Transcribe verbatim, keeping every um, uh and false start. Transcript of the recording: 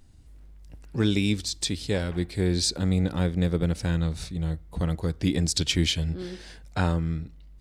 relieved to hear, because I mean I've never been a fan of, you know, quote unquote the institution. Mm. Um,